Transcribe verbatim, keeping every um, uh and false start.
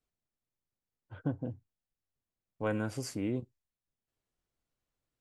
Bueno, eso sí.